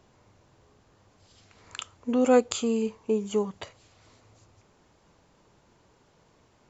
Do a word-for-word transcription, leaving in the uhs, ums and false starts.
дураки идет